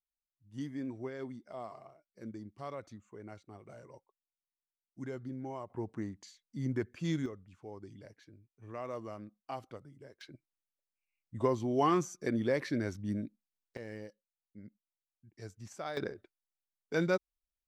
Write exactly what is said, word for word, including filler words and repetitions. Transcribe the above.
given where we are and the imperative for a national dialogue, would have been more appropriate in the period before the election rather than after the election. Because once an election has been uh, has decided, then that